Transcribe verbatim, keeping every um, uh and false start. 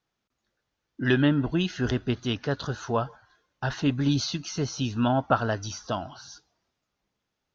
Le même bruit fut répété quatre fois, affaibli successivement par la distance.